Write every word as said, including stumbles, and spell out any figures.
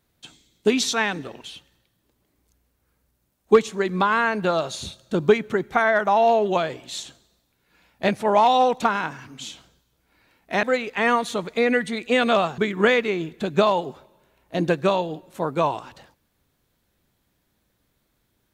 these sandals, which remind us to be prepared always and for all times, every ounce of energy in us, be ready to go and to go for God.